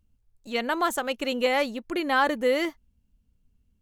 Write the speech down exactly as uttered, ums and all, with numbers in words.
என்னம்மா சமைக்கிறீங்க, இப்படி நாறுது?